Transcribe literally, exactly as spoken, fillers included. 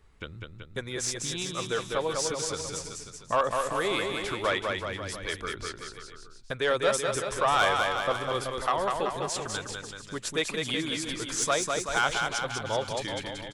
in the esteem of their fellow citizens, are afraid to write in newspapers, and they are thus deprived of the most powerful instrument which they can use to excite the passions of the multitude